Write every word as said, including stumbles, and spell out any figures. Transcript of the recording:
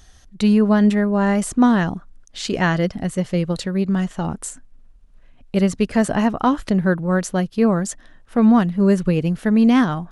"Do you wonder why I smile?" she added, as if able to read my thoughts. "It is because I have often heard words like yours from one who is waiting for me now."